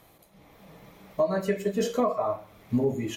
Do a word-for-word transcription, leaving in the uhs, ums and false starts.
Ona cię przecież kocha, mówisz.